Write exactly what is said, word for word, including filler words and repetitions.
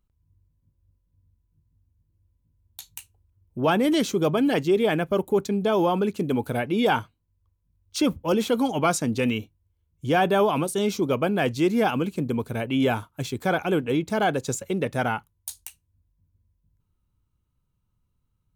Wane ne shugaban Najeriya na farko tun dawowa mulkin dimokuraɗiyya? Chief Olusegun Obasanjo ne. Ya dawo a matsayin shugaban Najeriya a mulkin dimokuraɗiyya a shekarar alif ɗari tara da casa'in da tara.